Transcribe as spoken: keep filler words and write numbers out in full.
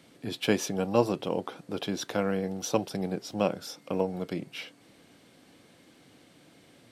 is chasing another dog that is carrying something in its mouth along the beach.